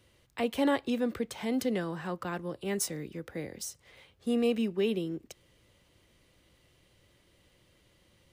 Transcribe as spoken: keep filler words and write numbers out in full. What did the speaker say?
I cannot even pretend to know how God will answer your prayers. He may be waiting